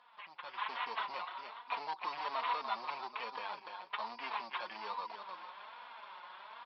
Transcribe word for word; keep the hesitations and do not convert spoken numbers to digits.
승차비 쓸 수 없으며 중국도 이에 맞서 남중국해에 대한 경기 승차를 이어가고 있습니다.